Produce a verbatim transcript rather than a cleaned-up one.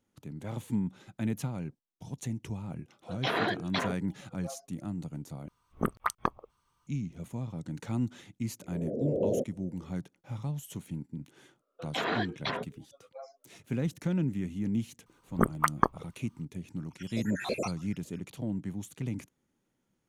dem Werfen eine Zahl prozentual häufiger anzeigen als die anderen Zahlen. I hervorragend kann, ist eine Unausgewogenheit herauszufinden, das Ungleichgewicht. Vielleicht können wir hier nicht von einer Raketentechnologie reden, da jedes Elektron bewusst gelenkt